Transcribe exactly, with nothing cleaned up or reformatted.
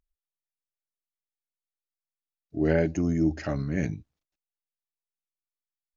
Where do you come in?